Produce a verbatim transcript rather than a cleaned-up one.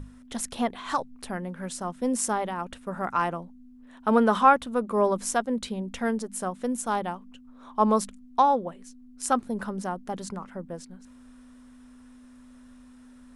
just can't help turning herself inside out for her idol. And when the heart of a girl of seventeen turns itself inside out, almost always something comes out that is not her business.